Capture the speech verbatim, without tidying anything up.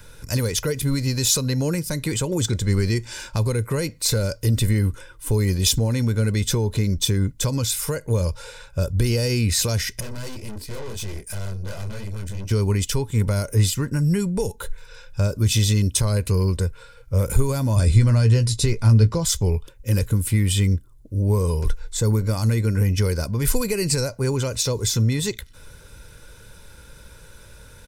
Anyway, it's great to be with you this Sunday morning. Thank you. It's always good to be with you. I've got a great uh, interview for you this morning. We're going to be talking to Thomas Fretwell, uh, B A slash M A in theology, and I know you're going to enjoy what he's talking about. He's written a new book, uh, which is entitled uh, Who Am I? Human Identity and the Gospel in a Confusing World. So we're going, I know you're going to enjoy that. But before we get into that, we always like to start with some music.